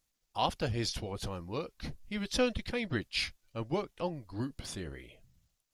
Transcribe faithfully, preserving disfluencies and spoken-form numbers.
After his wartime work, he returned to Cambridge and worked on group theory.